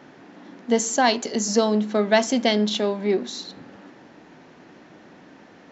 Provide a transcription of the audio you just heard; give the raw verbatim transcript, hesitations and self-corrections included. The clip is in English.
The site is zoned for residential use.